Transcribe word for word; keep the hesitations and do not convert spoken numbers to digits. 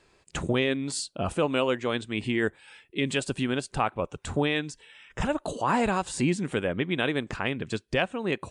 Twins. Uh, Phil Miller joins me here in just a few minutes to talk about the Twins. Kind of a quiet off season for them. Maybe not even kind of. Just definitely a